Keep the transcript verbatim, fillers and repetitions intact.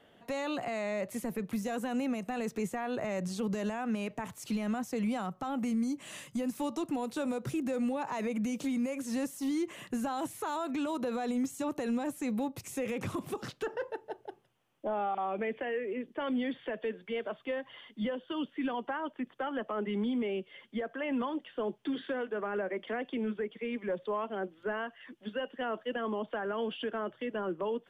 Euh, ça fait plusieurs années maintenant le spécial euh, du jour de l'an, mais particulièrement celui en pandémie. Il y a une photo que mon chum a pris de moi avec des Kleenex. Je suis en sanglots devant l'émission tellement c'est beau puis que c'est réconfortant. Ah, ben ça, tant mieux si ça fait du bien, parce que il y a ça aussi, l'on parle, tu sais, tu parles de la pandémie, mais il y a plein de monde qui sont tout seuls devant leur écran, qui nous écrivent le soir en disant « Vous êtes rentrés dans mon salon, je suis rentré dans le vôtre ».